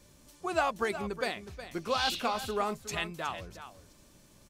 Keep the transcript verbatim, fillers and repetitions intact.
Without breaking the bank, the glass costs around ten dollars.